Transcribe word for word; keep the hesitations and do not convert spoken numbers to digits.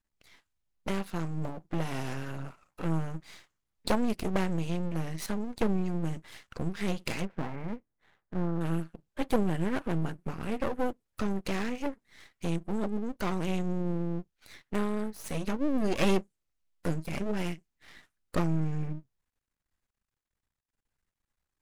Đa phần một là ờ, giống như kiểu ba mẹ em là sống chung nhưng mà cũng hay cãi vã. Ờ, nói chung là nó rất là mệt mỏi đối với con cái á. Thì em cũng không muốn con em nó sẽ giống như em từng trải qua. Còn